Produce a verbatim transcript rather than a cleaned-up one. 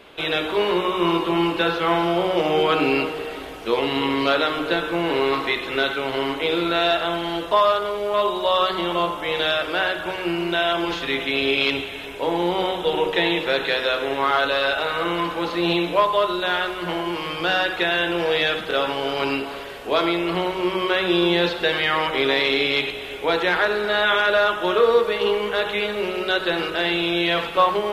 كنتم تزعمون ثم لم تكن فتنتهم إلا أن قالوا والله ربنا ما كنا مشركين انظر كيف كذبوا على أنفسهم وضل عنهم ما كانوا يفترون ومنهم من يستمع إليك وجعلنا على قلوبهم أكنة أن يفقهوا